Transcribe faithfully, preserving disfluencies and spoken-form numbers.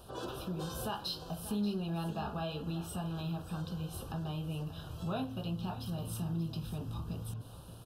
through such a seemingly roundabout way, we suddenly have come to this amazing work that encapsulates so many different pockets.